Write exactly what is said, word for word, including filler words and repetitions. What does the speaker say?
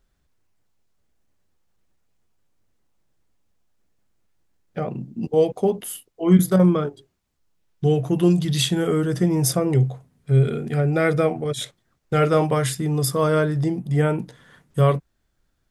Yani no code o yüzden bence no code'un girişini öğreten insan yok. Ee, yani nereden baş nereden başlayayım, nasıl hayal edeyim diyen